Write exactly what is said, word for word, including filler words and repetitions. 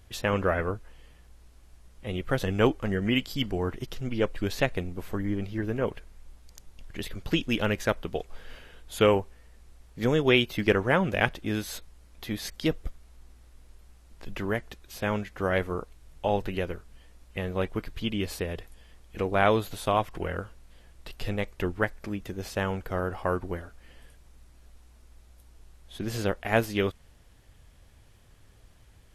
sound driver and you press a note on your MIDI keyboard, it can be up to a second before you even hear the note, which is completely unacceptable. So the only way to get around that is to skip the direct sound driver altogether. And like Wikipedia said, it allows the software to connect directly to the sound card hardware. So this is our ASIO